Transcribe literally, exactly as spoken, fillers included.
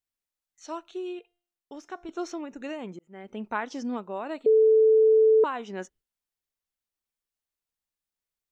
Só que os capítulos são muito grandes, né? Tem partes no agora que páginas.